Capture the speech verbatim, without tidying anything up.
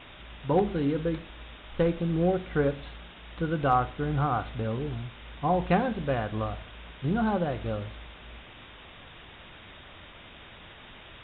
Both of you be taking more trips to the doctor and hospital and all kinds of bad luck. You know how that goes.